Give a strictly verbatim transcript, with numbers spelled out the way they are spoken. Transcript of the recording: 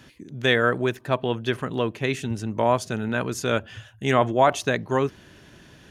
there with a couple of different locations in Boston, and that was, uh, you know, I've watched that growth